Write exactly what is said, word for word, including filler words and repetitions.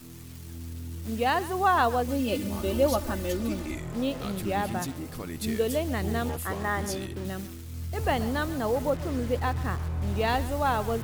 Ndiazuwa wazi ye indole wa Cameroon ni Indiaba. Indole na nam anane inam. Ebe nam na wobotumzi aka. Ndiazuwa wazi